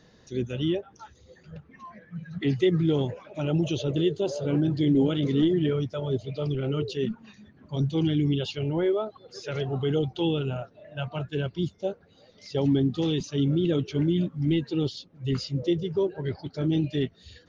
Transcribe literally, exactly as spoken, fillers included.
Secretaría. El templo, para muchos atletas, realmente un lugar increíble. Hoy estamos disfrutando una noche con toda una iluminación nueva. Se recuperó toda la, la parte de la pista. Se aumentó de seis mil a ocho mil metros del sintético, porque justamente